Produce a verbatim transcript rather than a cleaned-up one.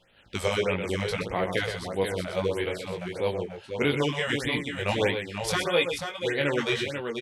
the value that I'm giving to the podcast is what's going to elevate us to the next level. But there's no guarantee, you know, like, it's kind of like you're in a relationship.